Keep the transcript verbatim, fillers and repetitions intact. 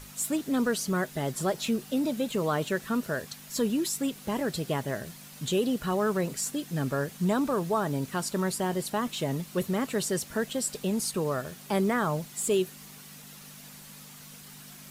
Sleep Number smart beds let you individualize your comfort, so you sleep better together. J D Power ranks Sleep Number number one in customer satisfaction with mattresses purchased in-store. And now, save